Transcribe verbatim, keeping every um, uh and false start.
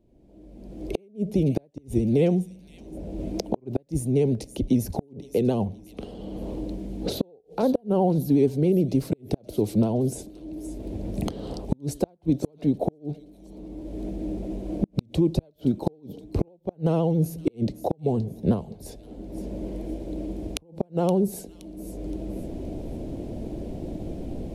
Anything that is a name or that is named is called a noun. So under nouns, we have many different types of nouns. We'll start with what we call, the two types we call proper nouns and common nouns. Proper nouns